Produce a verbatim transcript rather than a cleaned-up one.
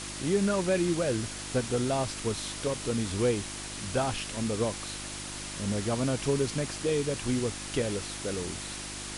You know very well that the last was stopped on his way, dashed on the rocks, and the governor told us next day that we were careless fellows.